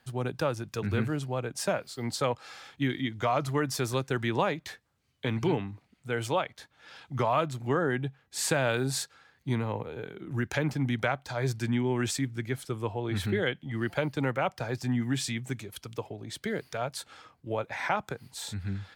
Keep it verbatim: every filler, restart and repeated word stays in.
what it does. It delivers mm-hmm. what it says. And so you, you, God's word says, let there be light, and boom, mm-hmm. there's light. God's word says, you know, uh, repent and be baptized and you will receive the gift of the Holy mm-hmm. Spirit. You repent and are baptized and you receive the gift of the Holy Spirit. That's what happens. Mm-hmm.